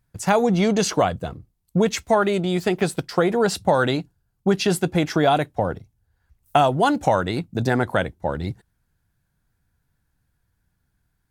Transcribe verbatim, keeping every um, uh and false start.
How would you describe them? Which party do you think is the traitorous party? Which is the patriotic party? Uh, one party, the Democratic Party,